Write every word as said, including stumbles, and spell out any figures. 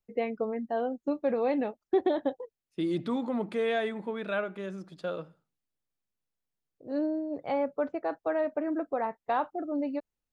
que te han comentado, súper bueno. Sí, ¿y tú como que hay un hobby raro que hayas escuchado? Mm, eh, por si acá, por, por ejemplo, por acá, por donde yo